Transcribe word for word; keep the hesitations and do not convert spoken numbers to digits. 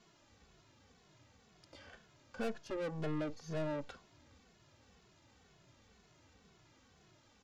Как тебя, блять, зовут?